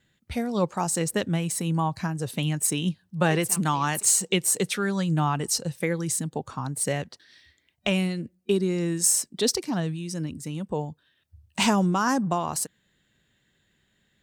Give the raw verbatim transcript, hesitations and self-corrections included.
parallel process that may seem all kinds of fancy, but it it's not. Fancy. It's it's really not. It's a fairly simple concept. And it is, just to kind of use an example, how my boss